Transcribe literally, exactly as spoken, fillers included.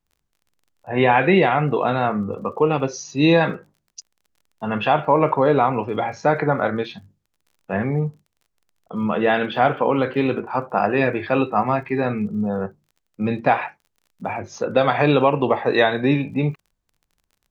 هي عادية عنده، أنا ب- باكلها، بس هي أنا مش عارف أقول لك هو إيه اللي عامله فيه، بحسها كده مقرمشة. فاهمني؟ أما- يعني مش عارف أقول لك إيه اللي بيتحط عليها بيخلي طعمها كده م- م- من تحت. بحس ده محل برضه بح... يعني دي دي